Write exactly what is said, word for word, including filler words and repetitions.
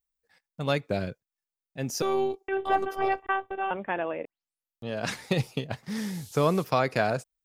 I like that. And so on the pod- pass it on kind of later. Yeah. yeah. So on the podcast,